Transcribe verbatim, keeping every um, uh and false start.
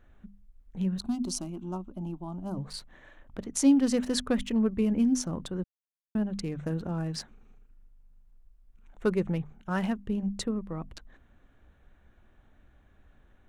He was going to say love anyone else, but it seemed as if this question would be an insult to the serenity of those eyes. Forgive me, I have been too abrupt.